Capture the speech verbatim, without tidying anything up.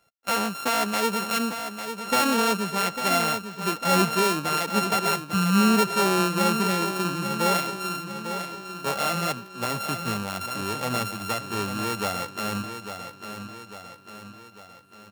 Oh, so amazing. And John Lewis is like the, the O G, like he's got that beautiful resonating voice. Well, I had lunch with him last year, almost exactly a year ago, and